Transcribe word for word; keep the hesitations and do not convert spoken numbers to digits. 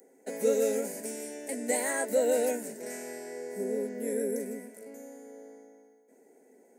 Never and never, who knew?